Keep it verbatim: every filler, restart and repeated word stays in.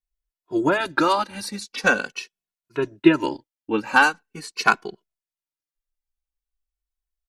Where God has his church, the devil will have his chapel.